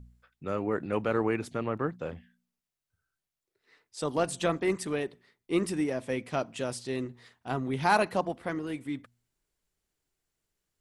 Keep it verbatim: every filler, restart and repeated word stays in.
no, where, no better way to spend my birthday. So let's jump into it, into the F A Cup, Justin. Um, we had a couple Premier League v